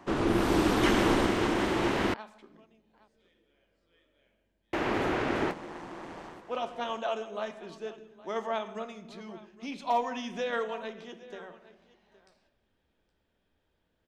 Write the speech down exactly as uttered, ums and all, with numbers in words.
after me. What I found out in life is that wherever I'm running to, He's already there when I get there.